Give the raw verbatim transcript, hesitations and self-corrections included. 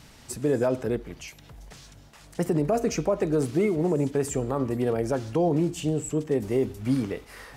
posibile de alte replici. Este din plastic și poate găzdui un număr impresionant de bile, mai exact două mii cinci sute de bile.